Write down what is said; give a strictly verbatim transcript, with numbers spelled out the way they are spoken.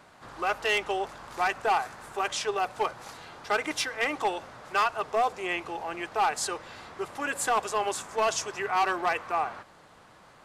left ankle, right thigh. Flex your left foot. Try to get your ankle not above the ankle on your thigh. So the foot itself is almost flush with your outer right thigh.